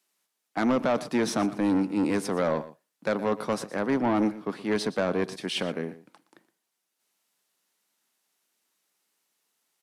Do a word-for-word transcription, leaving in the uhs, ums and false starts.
I'm about to do something in Israel that will cause everyone who hears about it to shudder.